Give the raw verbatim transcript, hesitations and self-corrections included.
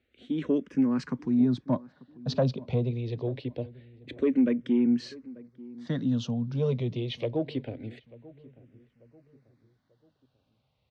he hoped in the last couple of years, but this guy's got pedigree as a goalkeeper. He's played in big games, thirty years old, really good age for a goalkeeper. I mean,